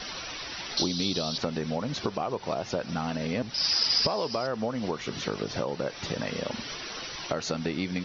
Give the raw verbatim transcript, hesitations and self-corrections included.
We meet on Sunday mornings for Bible class at nine A M, followed by our morning worship service held at ten A M Our Sunday evening